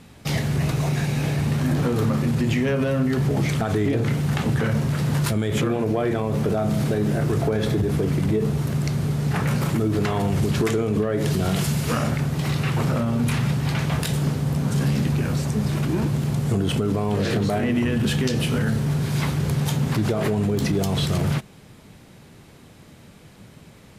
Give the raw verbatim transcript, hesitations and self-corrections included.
Did you have that on your portion? I did. Okay. I mean, if you want to wait on it, but I, they requested if we could get moving on, which we're doing great tonight. Right. Um, I need to go. We'll just move on and come back. Andy had the sketch there. You got one with you also.